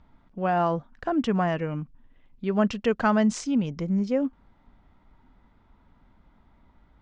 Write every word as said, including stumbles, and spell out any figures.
Well, come to my room. You wanted to come and see me, didn't you?